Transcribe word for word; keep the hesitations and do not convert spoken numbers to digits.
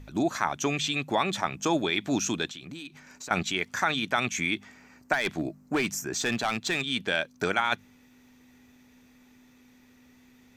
卢卡中心广场周围部署的警力上街抗议当局逮捕为此伸张正义的德拉